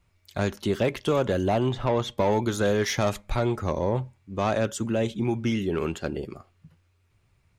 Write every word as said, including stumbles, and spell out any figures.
Als Direktor der Landhaus-Baugesellschaft Pankow war er zugleich Immobilienunternehmer.